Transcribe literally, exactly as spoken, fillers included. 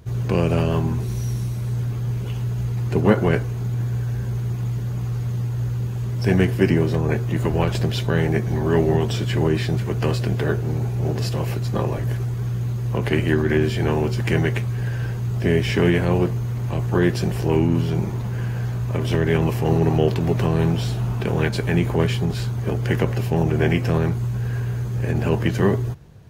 But um, the Wet Wet, they make videos on it. You can watch them spraying it in real world situations with dust and dirt and all the stuff. It's not like, okay, here it is, you know, it's a gimmick. They show you how it operates and flows, and I was already on the phone with him multiple times. They'll answer any questions. He'll pick up the phone at any time and help you through it.